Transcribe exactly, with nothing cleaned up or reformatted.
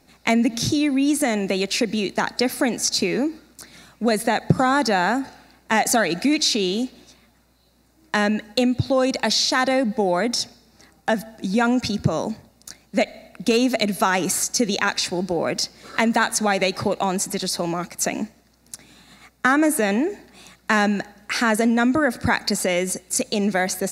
And the key reason they attribute that difference to was that Prada, uh, sorry, Gucci, um, employed a shadow board of young people that gave advice to the actual board, and that's why they caught on to digital marketing. Amazon um, has a number of practices to inverse this